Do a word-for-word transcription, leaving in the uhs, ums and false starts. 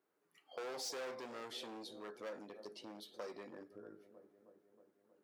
Wholesale demotions were threatened if the team's play didn't improve.